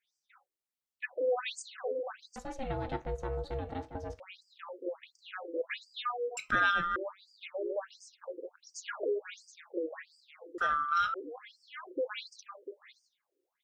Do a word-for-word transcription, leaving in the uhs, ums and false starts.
Y luego ya pensamos en otras cosas que...